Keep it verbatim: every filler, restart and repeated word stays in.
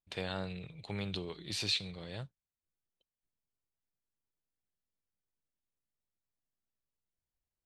대한 고민도 있으신 거예요?